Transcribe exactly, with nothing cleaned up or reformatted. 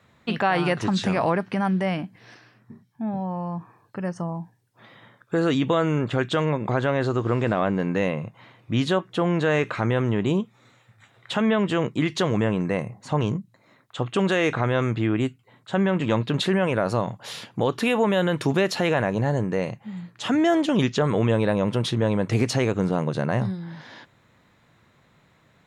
그러니까 이게 참 그쵸. 되게 어렵긴 한데 어 그래서 그래서 이번 결정 과정에서도 그런 게 나왔는데 미접종자의 감염률이 천 명 중 일 점 오 명인데 성인 접종자의 감염 비율이 천 명 중 영 점 칠 명이라서 뭐 어떻게 보면은 두 배 차이가 나긴 하는데 음. 천 명 중 일 점 오 명이랑 영 점 칠 명이면 되게 차이가 근소한 거잖아요. 음.